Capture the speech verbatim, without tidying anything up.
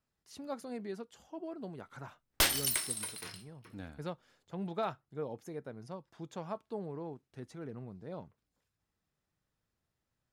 심각성에 비해서 처벌은 너무 약하다. 이런 지적이 있었거든요. 네. 그래서 정부가 이걸 없애겠다면서 부처 합동으로 대책을 내놓은 건데요.